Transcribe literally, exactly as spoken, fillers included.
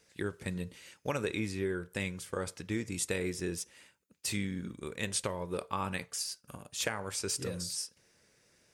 your opinion, one of the easier things for us to do these days is to install the Onyx uh, shower systems. Yes.